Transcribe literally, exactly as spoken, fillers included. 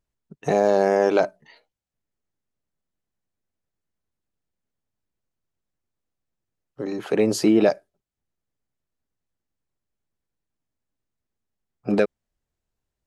آه لا. الفرنسي لا.